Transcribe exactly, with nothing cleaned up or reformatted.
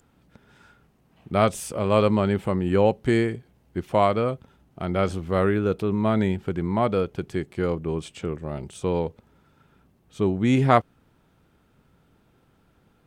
That's a lot of money from your pay, the father, and that's very little money for the mother to take care of those children. So, so we have